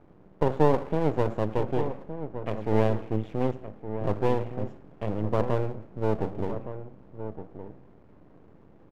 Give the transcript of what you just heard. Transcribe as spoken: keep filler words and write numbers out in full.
Also, care is a subjective experience, which means the brain has an important role to play.